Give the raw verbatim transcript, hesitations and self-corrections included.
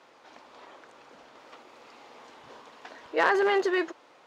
You guys are meant to be